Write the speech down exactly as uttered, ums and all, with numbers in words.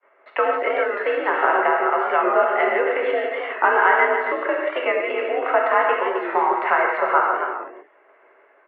Industrie nach Angaben aus London ermöglichen, an einem zukünftigen E U-Verteidigungsfonds teilzuhaben.